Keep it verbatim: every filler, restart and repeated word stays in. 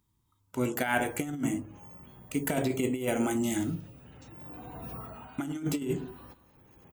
Pol kare keme ki kati ki diro manyen ma nyo tye